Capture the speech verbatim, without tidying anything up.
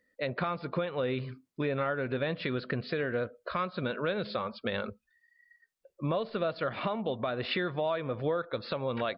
and consequently, Leonardo da Vinci was considered a consummate Renaissance man. Most of us are humbled by the sheer volume of work of someone like